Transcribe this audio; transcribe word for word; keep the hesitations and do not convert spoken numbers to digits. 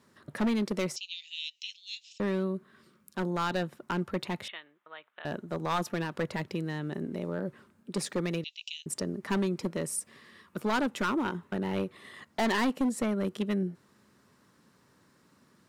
coming into their seniorhood, they live through a lot of unprotection. Like the, the laws were not protecting them and they were discriminated against, and coming to this with a lot of trauma. And I, and I can say, like, even